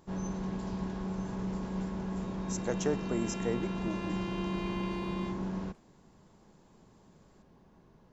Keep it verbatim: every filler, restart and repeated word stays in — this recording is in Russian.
Скачать поисковик Google.